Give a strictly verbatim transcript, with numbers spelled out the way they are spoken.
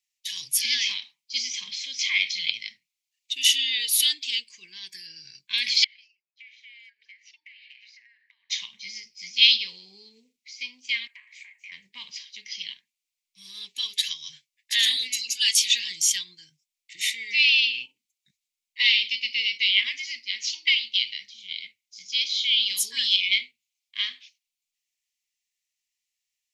炒菜，就是炒就是炒蔬菜之类的，就是酸甜苦辣的啊，就是就是比较清淡一点，就是爆炒，就是直接油、生姜、大蒜这样子爆炒就可以了。啊，爆炒啊，这种炒出来其实很香的，只是对。哎，对对对对对，然后就是比较清淡一点的，就是直接是油盐啊。